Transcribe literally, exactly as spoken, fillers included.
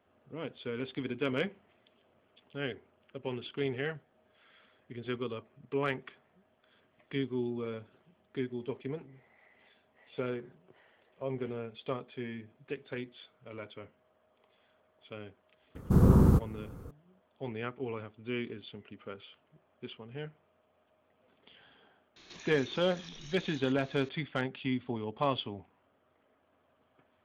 Right, so let's give it a demo. Now, up on the screen here, you can see I've got a blank Google uh, Google document. So I'm going to start to dictate a letter. So on the on the app, all I have to do is simply press this one here. Dear sir, this is a letter to thank you for your parcel.